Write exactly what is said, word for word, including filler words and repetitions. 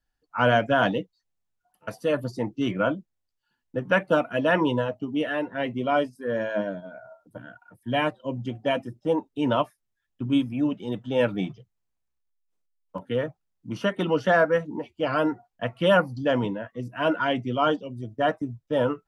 على ذلك السيرفيس انتجرال نتذكر alumina to be an idealized uh, flat object that is thin enough to be viewed in a plane region. اوكي okay. بشكل مشابه نحكي عن a curved lamina is an idealized object that is thin